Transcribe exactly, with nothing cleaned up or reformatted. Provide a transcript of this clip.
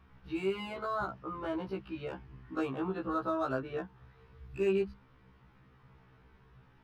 ये ना मैंने चेक किया, भाई ने मुझे थोड़ा सा हवाला दिया कि ये